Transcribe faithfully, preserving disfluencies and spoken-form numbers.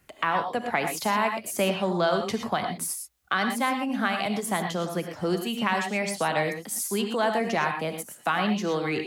without the price tag, say hello to Quince. I'm snagging high-end essentials like cozy cashmere sweaters, sleek leather jackets, fine jewelry,